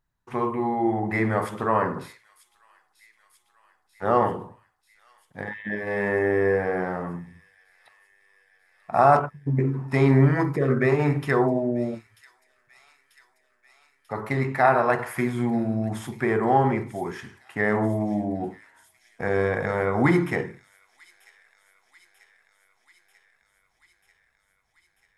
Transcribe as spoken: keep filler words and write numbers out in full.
todo Game of Thrones. Não? É... Ah, tem um também que é o com aquele cara lá que fez o Super-Homem, poxa, que é o é, é, Wicked.